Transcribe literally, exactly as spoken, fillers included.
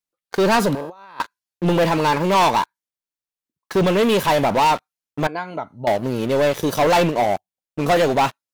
คือถ้าสมมติว่ามึงไปทำงานข้างนอกอ่ะคือมันไม่มีใครแบบว่ามานั่งแบบบอกมึงอย่างนี้เนี่ยเว้ยคือเขาไล่มึงออกมึงเข้าใจกูปะ